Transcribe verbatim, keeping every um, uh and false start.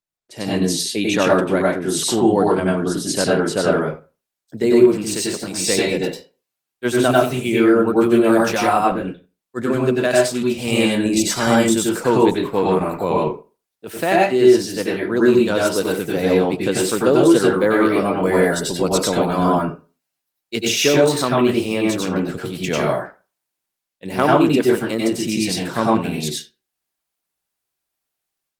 tenants, H R directors, school board members, et cetera, et cetera, they would consistently say that there's nothing here, and we're doing our job, and we're doing the best we can in these times of COVID, quote unquote. The fact is that it really does lift the veil, because for those that are very unaware as to what's going on, it shows how many hands are in the cookie jar, and how many different entities and companies